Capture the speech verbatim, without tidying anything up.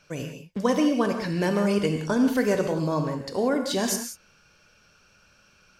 Whether you want to commemorate an unforgettable moment or just